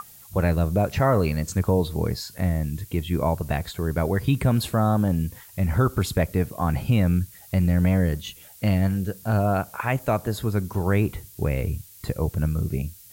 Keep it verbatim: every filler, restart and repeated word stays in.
what I love about Charlie, and it's Nicole's voice, and gives you all the backstory about where he comes from and, and her perspective on him and their marriage. And uh, I thought this was a great way to open a movie.